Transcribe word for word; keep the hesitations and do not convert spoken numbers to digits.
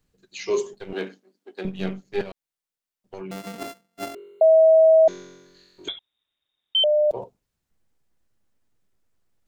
des choses que tu aimerais, que tu aimes bien faire dans le